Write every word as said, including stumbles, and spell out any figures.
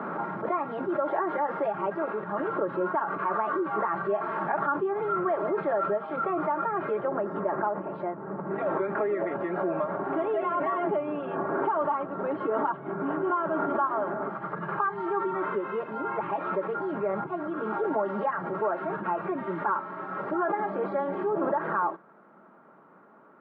不但年纪都是二十二岁，还就读同一所学校台湾艺术大学，而旁边另一位舞者则是淡江大学中文系的高材生。跳舞跟课业可以兼顾吗？可以啊，当然可以。跳舞的孩子不会学坏，名字大家都知道了。画面右边的姐姐名字还取得跟艺人蔡依林一模一样，不过身材更劲爆。除了大学生书读得好。